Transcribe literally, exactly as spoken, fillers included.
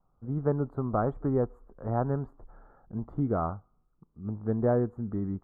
Wie wenn du zum Beispiel jetzt hernimmst, einen Tiger, wenn der jetzt ein Baby